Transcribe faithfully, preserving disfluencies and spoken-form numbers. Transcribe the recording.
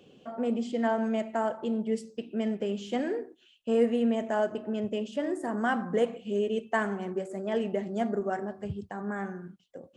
medicinal metal induced pigmentation, heavy metal pigmentation, sama black hairy tongue yang biasanya lidahnya berwarna kehitaman gitu.